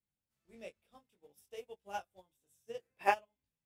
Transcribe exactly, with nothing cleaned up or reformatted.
We make comfortable, stable platforms to sit, paddle,